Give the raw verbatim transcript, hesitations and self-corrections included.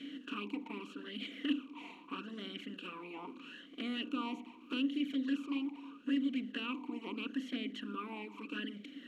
take it personally. Have a laugh and carry on. Alright guys, thank you for listening. We will be back with an episode tomorrow regarding